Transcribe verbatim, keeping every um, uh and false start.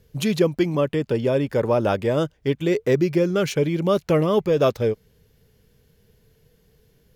Bungee jumping માટે તૈયારી કરવા લાગ્યાં એટલે એબીગેલના શરીરમાં તણાવ પેદા થયો.